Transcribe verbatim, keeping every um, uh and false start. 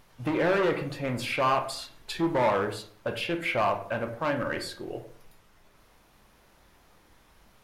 The area contains shops, two bars, a chip shop and a primary school.